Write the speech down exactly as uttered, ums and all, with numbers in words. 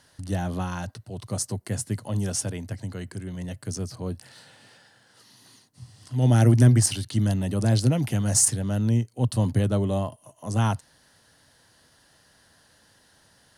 vált podcastok kezdték annyira szerény technikai körülmények között, hogy ma már úgy nem biztos, hogy kimenne egy adás, de nem kell messzire menni. Ott van például a, az át